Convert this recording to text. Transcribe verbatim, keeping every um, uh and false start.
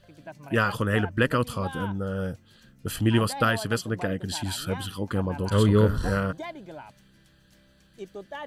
ja, gewoon een hele blackout gehad. En uh, mijn familie was thuis de wedstrijd aan het kijken, dus die hebben zich ook helemaal doodgestoken. Oh joh. Ja.